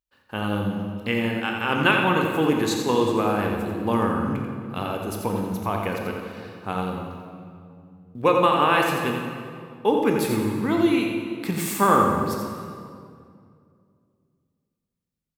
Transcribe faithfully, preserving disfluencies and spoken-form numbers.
Um, and I, I'm not going to fully disclose what I've learned uh, at this point in this podcast, but um, what my eyes have been open to really confirms